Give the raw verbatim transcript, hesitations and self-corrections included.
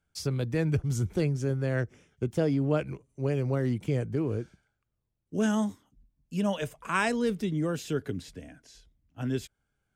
some addendums and things in there that tell you what, when, and where you can't do it. Well, you know, if I lived in your circumstance on this